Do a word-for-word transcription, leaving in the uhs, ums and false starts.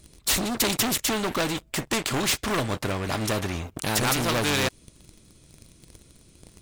진짜 이천십칠 년도까지 그때 겨우 십 퍼센트 넘었더라고요, 남자들이. 아, 남성들.